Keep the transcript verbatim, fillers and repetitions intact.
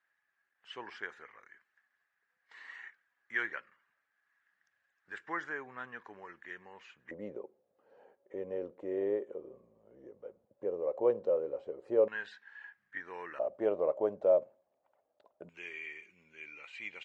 solo sé hacer radio. Y oigan, después de un año como el que hemos vivido, en el que eh, pierdo la cuenta de las elecciones, pido la, pierdo la cuenta de, de las idas